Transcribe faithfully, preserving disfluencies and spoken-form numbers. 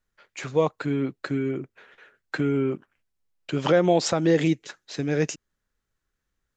Tu vois que, que, que, que vraiment ça mérite, ça mérite